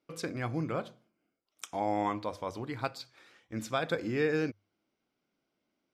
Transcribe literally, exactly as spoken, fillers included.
vierzehnten Jahrhundert. Und das war so, die hat in zweiter Ehe